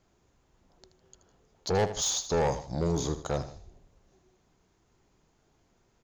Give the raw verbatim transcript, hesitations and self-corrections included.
топ сто музыка